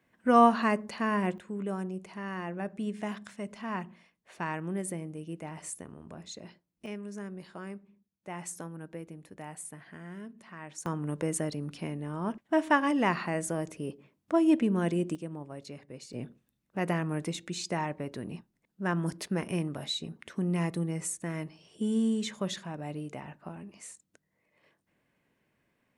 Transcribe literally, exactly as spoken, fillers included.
راحت تر، طولانی تر و بیوقفه تر فرمون زندگی دستمون باشه. امروز هم میخوایم دستامون رو بدیم تو دست هم، ترسامون رو بذاریم کنار و فقط لحظاتی با یه بیماری دیگه مواجه بشیم و در موردش بیشتر بدونیم و مطمئن باشیم تو ندونستن هیچ خوشخبری در کار نیست.